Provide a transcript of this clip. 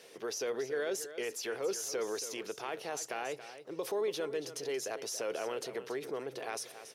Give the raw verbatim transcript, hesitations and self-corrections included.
For Sober Heroes, it's your host, Sober Steve, the podcast guy. And before we jump into today's episode, I want to take a brief moment to ask,